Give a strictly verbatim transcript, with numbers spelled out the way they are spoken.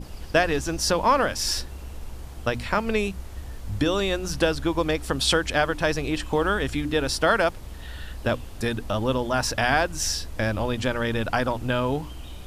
that isn't so onerous. Like, how many billions does Google make from search advertising each quarter? If you did a startup that did a little less ads and only generated, I don't know,